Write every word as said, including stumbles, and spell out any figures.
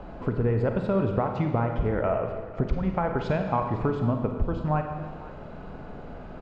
For today's episode is brought to you by Care of. For twenty-five percent off your first month of personalized